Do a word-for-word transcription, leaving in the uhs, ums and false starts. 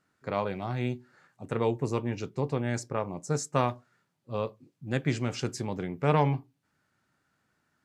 Kráľ je nahý a treba upozorniť, že toto nie je správna cesta. Nepíšme všetci modrým perom.